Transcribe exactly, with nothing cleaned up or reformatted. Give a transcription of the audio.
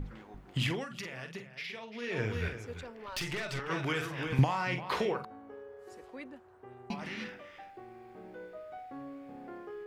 Your dead shall live, together with my corpse.